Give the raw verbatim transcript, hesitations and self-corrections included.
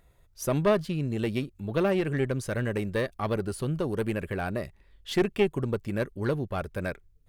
சம்பாஜியின் நிலையை முகலாயர்களிடம் சரணடைந்த அவரது சொந்த உறவினர்களான ஷிர்கே குடும்பத்தினர் உளவு பார்த்தனர்.